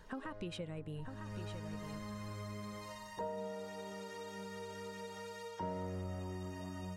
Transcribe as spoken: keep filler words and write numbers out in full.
How happy should I be? How happy should I be?